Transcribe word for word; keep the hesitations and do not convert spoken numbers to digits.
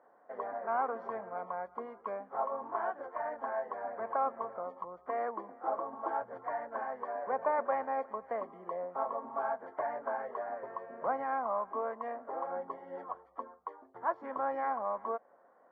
Narushi mama kike, weta kuto kutewu, weta bene kute bile, wanya hogonye, ashimoya hogo.